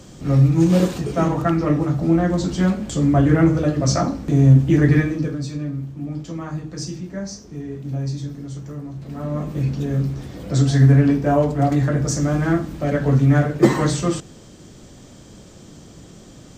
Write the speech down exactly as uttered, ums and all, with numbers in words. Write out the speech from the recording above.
Los números que está arrojando algunas comunas de Concepción son mayores a los del año pasado eh, y requieren de intervenciones mucho más específicas eh, y la decisión que nosotros hemos tomado es que la subsecretaria del Estado va a viajar esta semana para coordinar esfuerzos